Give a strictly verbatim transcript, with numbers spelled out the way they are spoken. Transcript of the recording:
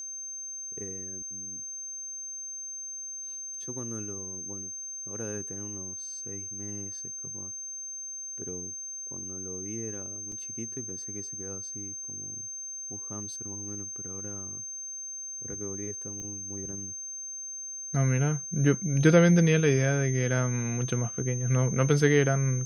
Eh, yo cuando lo, bueno, ahora debe tener unos seis meses capaz, pero cuando lo vi era muy chiquito y pensé que se quedaba así como un hámster más o menos, pero ahora, ahora que volví está muy, muy grande. No, mira, yo, yo también tenía la idea de que eran mucho más pequeños. No, no pensé que eran